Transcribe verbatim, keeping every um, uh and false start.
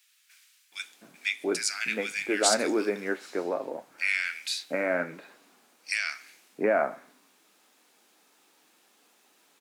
with, make, with design, it, make, within design it within your skill level. And, and yeah. Yeah.